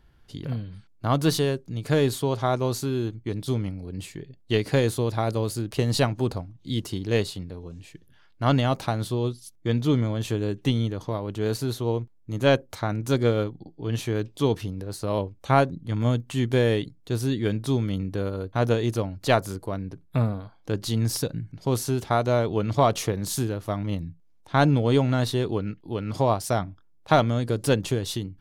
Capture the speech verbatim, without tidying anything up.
题啦、嗯、然后这些你可以说它都是原住民文学，也可以说它都是偏向不同议题类型的文学。然后你要谈说原住民文学的定义的话，我觉得是说你在谈这个文学作品的时候，它有没有具备就是原住民的它的一种价值观的嗯的精神，或是它在文化诠释的方面，它挪用那些文文化上它有没有一个正确性，